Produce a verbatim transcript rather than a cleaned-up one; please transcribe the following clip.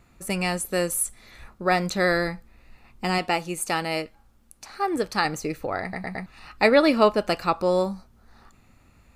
as this renter, and I bet he's done it tons of times before. I really hope that the couple